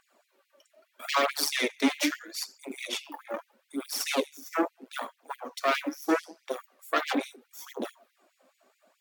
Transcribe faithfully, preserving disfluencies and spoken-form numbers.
how to say dangerous in ancient Creole. You would say food one more time, food, Friday, food.